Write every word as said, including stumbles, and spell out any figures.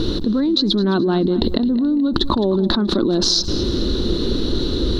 The branches were not lighted, and the room looked cold and comfortless.